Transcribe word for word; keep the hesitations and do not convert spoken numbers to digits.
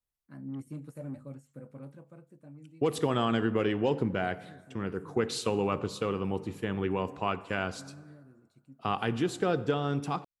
Mis tiempos eran mejores, pero por otra parte también. What's going on, everybody? Welcome back to another quick solo episode of the Multifamily Wealth Podcast. Uh, I just got done talking